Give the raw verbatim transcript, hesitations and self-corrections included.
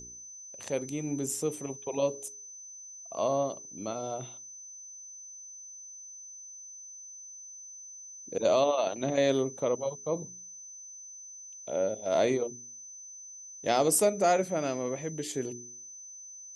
خارجين بالصفر بطولات. اه ما اه نهائي الكاراباو كاب. آه ايوه. يعني بس انت عارف انا ما بحبش